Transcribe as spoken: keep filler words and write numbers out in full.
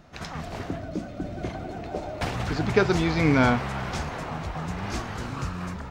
Is it because I'm using the...